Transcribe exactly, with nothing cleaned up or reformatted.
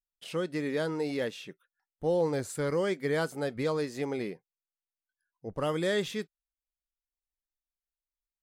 большой деревянный ящик, полный сырой грязно-белой земли. Управляющий